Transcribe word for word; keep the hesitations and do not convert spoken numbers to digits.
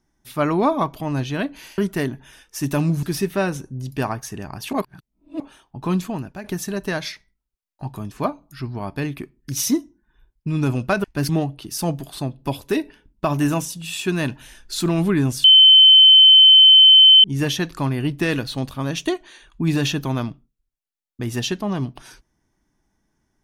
falloir apprendre à gérer retail. C'est un mouvement que ces phases d'hyperaccélération. Encore une fois, on n'a pas cassé la T H. Encore une fois, je vous rappelle que ici, nous n'avons pas de passement qui est cent pour cent porté par des institutionnels. Selon vous, les institutionnels, ils achètent quand les retail sont en train d'acheter ou ils achètent en amont? Bah, ils achètent en amont.